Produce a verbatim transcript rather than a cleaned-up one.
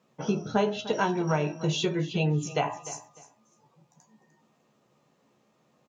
He pledged to underwrite the Sugar King's debts.